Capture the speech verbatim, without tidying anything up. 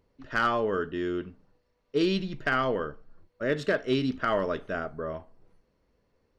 power, dude. eighty power. Like, I just got eighty power like that, bro.